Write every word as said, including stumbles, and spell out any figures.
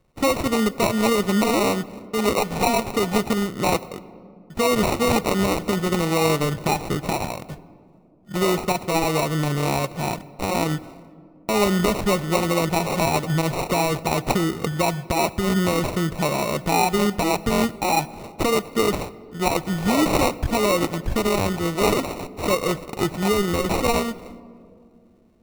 pulsating the thought more as a man, then you're exhausted, you can, like, go to sleep and not think you're going to roll over and crash your car. Really stuff that I recommend all the time. Um, oh, and this was one of the ones I had, my stars by two, is the Boppy Motion Pillow. Bobby, Boppy, uh, so it's this, like, U-shaped pillow that you put around your waist, so if, if you're in motion,